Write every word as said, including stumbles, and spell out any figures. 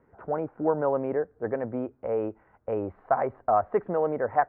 twenty-four millimeter. They're going to be a, a size uh, six millimeter hex